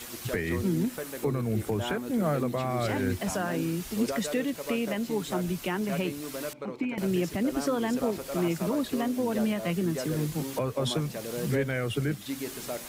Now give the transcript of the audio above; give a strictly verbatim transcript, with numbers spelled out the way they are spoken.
tilbage mm-hmm. under nogle forudsætninger, eller bare... Ja, altså, vi skal støtte det landbrug, som vi gerne vil have. Og det er det mere plantebaserede landbrug, det mere økologiske landbrug og det mere regenerative landbrug. Og, og så vender jeg jo så lidt